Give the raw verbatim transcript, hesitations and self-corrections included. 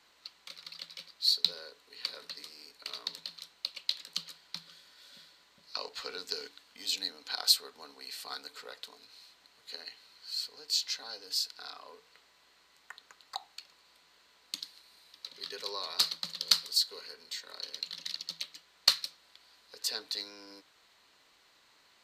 so that we have the um, output of the username and password when we find the correct one. Okay, so let's try this out. We did a lot, but let's go ahead and try it. Attempting